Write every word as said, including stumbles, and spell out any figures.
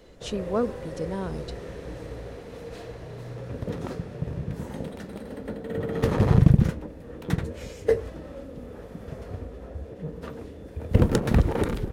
She won't be denied.